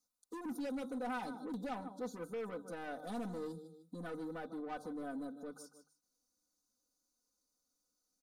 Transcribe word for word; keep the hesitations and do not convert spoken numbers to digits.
Even if you have nothing to hide. Well, you don't. Just your favorite uh, anime, you know, that you might be watching there on Netflix.